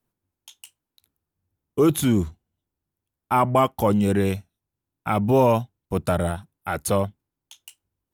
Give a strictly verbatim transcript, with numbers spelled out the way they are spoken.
Otu agbakọnyere abụọ pụtara atọ.